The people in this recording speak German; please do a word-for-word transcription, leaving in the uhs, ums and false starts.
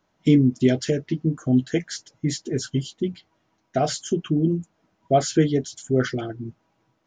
Im derzeitigen Kontext ist es richtig, das zu tun, was wir jetzt vorschlagen.